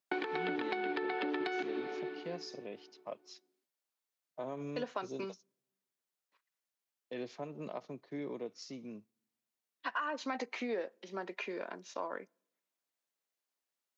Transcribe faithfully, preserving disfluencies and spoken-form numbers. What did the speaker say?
Indien offiziell Verkehrsrecht hat. Ähm, sind Elefanten. das Elefanten, Affen, Kühe oder Ziegen? Ah, ich meinte Kühe. Ich meinte Kühe, I'm sorry.